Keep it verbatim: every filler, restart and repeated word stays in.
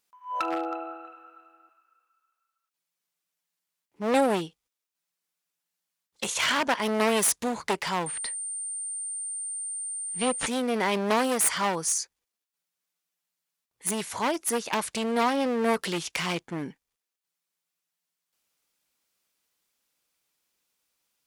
Neu. Ich habe ein neues Buch gekauft. Wir ziehen in ein neues Haus. Sie freut sich auf die neuen Möglichkeiten.